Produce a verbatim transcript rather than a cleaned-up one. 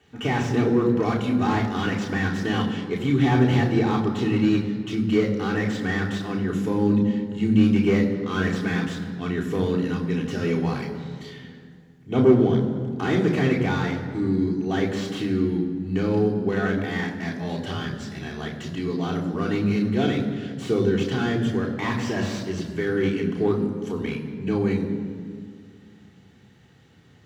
Podcast Network brought to you by Onyx Maps. Now, if you haven't had the opportunity to get Onyx Maps on your phone, you need to get Onyx Maps on your phone, and I'm going to tell you why. Number one, I am the kind of guy who likes to know where I'm at at all times, and I like to do a lot of running and gunning. So there's times where access is very important for me, knowing